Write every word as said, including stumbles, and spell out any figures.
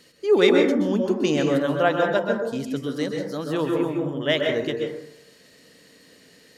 E o Able muito menos, né? Um dragão da conquista, duzentos anos, eu ouvi um moleque daqui.